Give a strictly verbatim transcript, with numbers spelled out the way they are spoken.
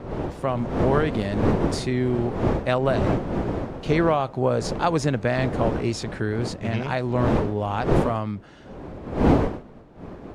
from Oregon to L A. K-Rock was, I was in a band called Asa Cruz, and mm-hmm. I learned a lot from